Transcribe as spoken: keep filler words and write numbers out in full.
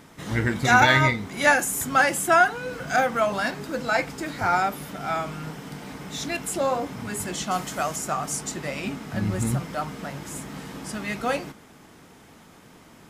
We heard some um, banging. Yes, my son uh, Roland would like to have um, schnitzel with a chanterelle sauce today and mm-hmm. with some dumplings. So we are going